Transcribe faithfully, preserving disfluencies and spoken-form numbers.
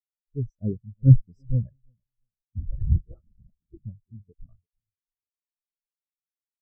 This I was in first despair, and then I got to seize upon it.